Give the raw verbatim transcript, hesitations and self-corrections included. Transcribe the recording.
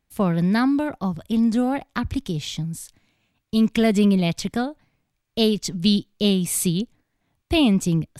for a number of indoor applications, including electrical, H V A C, painting